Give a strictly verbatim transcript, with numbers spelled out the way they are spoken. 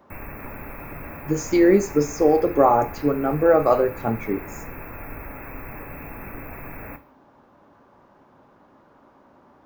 The series was sold abroad to a number of other countries.